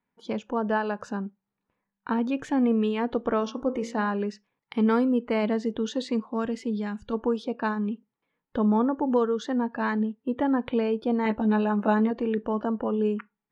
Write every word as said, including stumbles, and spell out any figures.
ματιές που αντάλλαξαν. Άγγιξαν η μία το πρόσωπο της άλλης, ενώ η μητέρα ζητούσε συγχώρεση για αυτό που είχε κάνει. Το μόνο που μπορούσε να κάνει ήταν να κλαίει και να επαναλαμβάνει ότι λυπόταν πολύ.